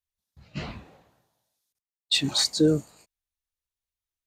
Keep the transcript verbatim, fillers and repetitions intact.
Chill still.